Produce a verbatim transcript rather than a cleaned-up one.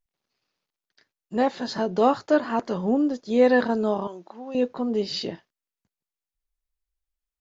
Neffens har dochter hat de hûndertjierrige noch in goede kondysje.